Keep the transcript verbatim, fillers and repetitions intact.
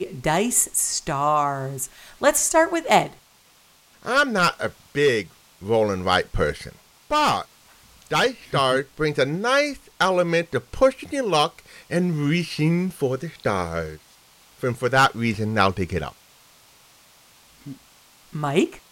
Dice stars. Let's start with Ed. I'm not a big roll and write person, but dice stars brings a nice element of pushing your luck and reaching for the stars. And for that reason, I'll pick it up. Mike?